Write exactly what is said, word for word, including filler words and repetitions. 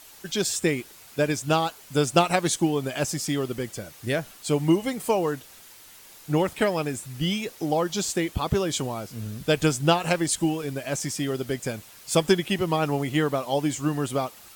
Georgia State that is not does not have a school in the S E C or the Big Ten. Yeah. So moving forward, North Carolina is the largest state population-wise mm-hmm. that does not have a school in the S E C or the Big Ten. Something to keep in mind when we hear about all these rumors about